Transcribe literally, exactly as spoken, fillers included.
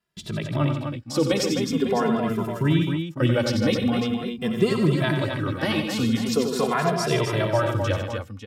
to make money. So basically, you need to borrow money for free, or you actually make money, and then when you act like you're a bank, so you so so I don't say, okay, I borrowed from Jeff.